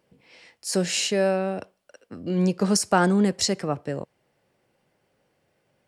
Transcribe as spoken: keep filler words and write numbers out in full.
což nikoho z pánů nepřekvapilo.